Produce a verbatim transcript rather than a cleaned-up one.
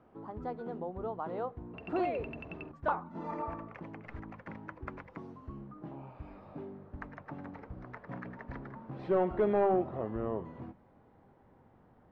반짝이는 몸으로 말해요. 플레이 스타트. 시험 끝나고 가면